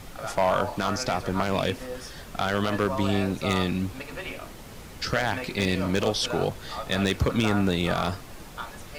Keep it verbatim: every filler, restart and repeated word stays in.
far, nonstop in my life. I remember being in track in middle school, and they put me in the uh,